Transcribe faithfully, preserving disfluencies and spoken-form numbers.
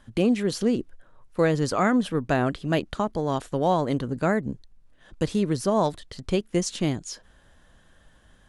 dangerous leap, for as his arms were bound he might topple off the wall into the garden. But he resolved to take this chance.